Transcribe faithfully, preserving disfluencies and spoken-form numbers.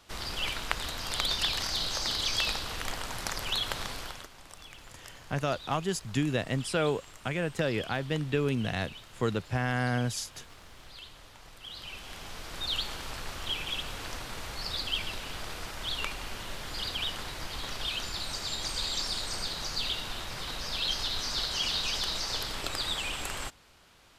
I thought, I'll just do that. And so, I gotta tell you, I've been doing that for the past...